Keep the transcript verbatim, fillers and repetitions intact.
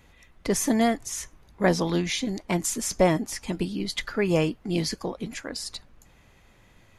Dissonance, resolution, and suspense can be used to create musical interest.